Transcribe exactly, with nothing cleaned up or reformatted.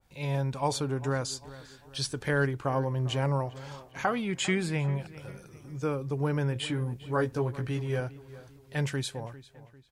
and also to address just the parity problem in general. How are you choosing uh, the, the women that you write the Wikipedia entries for?